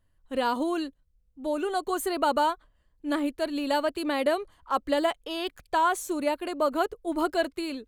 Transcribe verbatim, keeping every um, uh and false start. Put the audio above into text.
राहुल! बोलू नकोस रे बाबा, नाहीतर लीलावती मॅडम आपल्याला एक तास सूर्याकडे बघत उभं करतील.